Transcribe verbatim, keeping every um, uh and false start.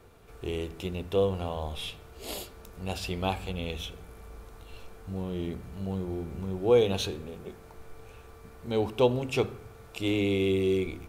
eh, tiene todas unos, unas imágenes muy, muy, muy buenas. Me gustó mucho que